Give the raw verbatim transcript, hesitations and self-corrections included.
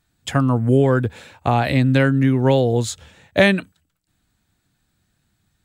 Turner Ward uh, in their new roles. And